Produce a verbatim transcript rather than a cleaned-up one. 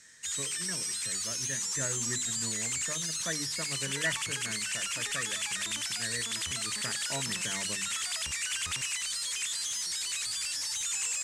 But you know what this show's like, we don't go with the norm, so I'm going to play you some of the lesser known tracks. I say lesser known, you should know every single track on this album.